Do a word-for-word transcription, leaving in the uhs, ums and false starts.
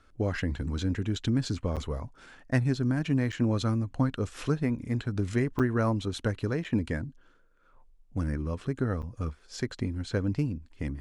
Washington was introduced to Missus Boswell, and his imagination was on the point of flitting into the vapory realms of speculation again, when a lovely girl of sixteen or seventeen came